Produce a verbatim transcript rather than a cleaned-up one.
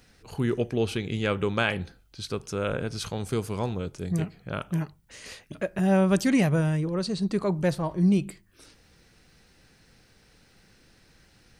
goede oplossing in jouw domein. Dus dat, uh, het is gewoon veel veranderd, denk ja. ik. Ja. Ja. Uh, wat jullie hebben, Joris, is natuurlijk ook best wel uniek.